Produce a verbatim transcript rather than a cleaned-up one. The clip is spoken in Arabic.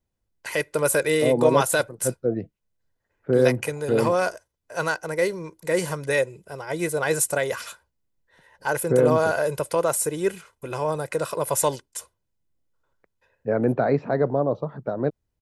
حته مثلا اه، ايه جمعه مالكش في سبت. الحتة دي. فهمت لكن اللي فهمت هو انا انا جاي جاي همدان، انا عايز انا عايز استريح. عارف انت اللي هو فهمتك. انت بتقعد على السرير واللي هو انا كده خلاص فصلت. يعني انت عايز حاجة بمعنى صح تعملها